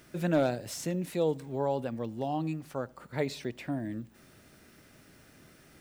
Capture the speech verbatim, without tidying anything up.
We live in a sin-filled world and we're longing for Christ's return.